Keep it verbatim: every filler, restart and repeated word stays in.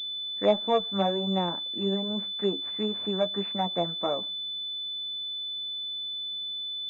Raffles Marina, Irani Street, Sri Sivakrishna Temple.